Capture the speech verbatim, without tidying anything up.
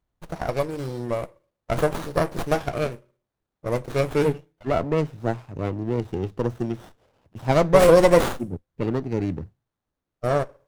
افتح اغاني ال عشان كنت بتعرف تسمعها يعني ولا انت شايف ايه؟ لا ماشي صح يعني ماشي قشطة بس مش مش حاجات بقى غريبة، كلمات غريبة. اه